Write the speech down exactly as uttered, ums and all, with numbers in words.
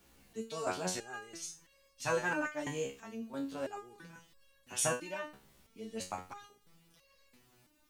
de todas las edades, salgan a la calle al encuentro de la burla, la sátira y el desparpajo.